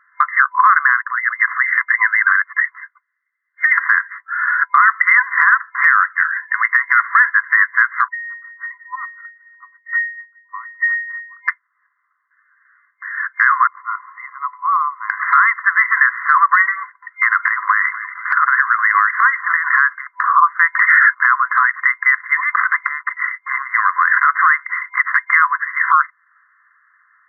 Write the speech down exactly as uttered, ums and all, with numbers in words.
but you're automatically going to get free shipping in the United States. FanSense. Our pins have character, and we thank our friends at FanSense for being the sponsors of the Thankfully Podcast Network. Now on to the season of love. Science Division is celebrating in a big way. They really are. Science Division has the perfect Valentine's Day gift unique to the geek in your life. That's right. It's the Galaxy First